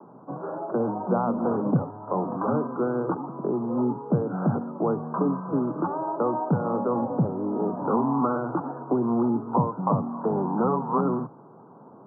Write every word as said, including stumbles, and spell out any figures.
Cause I've been up on my grind, and you been working too. So girl, don't pay it no mind when we both up in the room.